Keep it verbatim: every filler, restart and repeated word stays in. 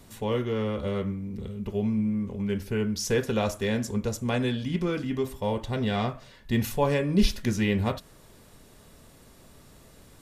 Folge ähm, drum, um den Film Save the Last Dance und dass meine liebe, liebe Frau Tanja den vorher nicht gesehen hat.